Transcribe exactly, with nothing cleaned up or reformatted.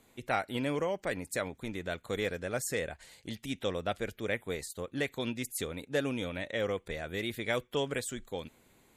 In Europa, iniziamo quindi dal Corriere della Sera. Il titolo d'apertura è questo: le condizioni dell'Unione Europea. Verifica a ottobre sui conti